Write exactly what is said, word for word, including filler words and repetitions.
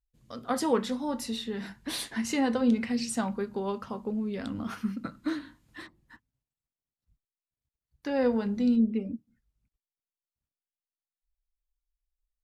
呃而且我之后其实现在都已经开始想回国考公务员了。对，稳定一点。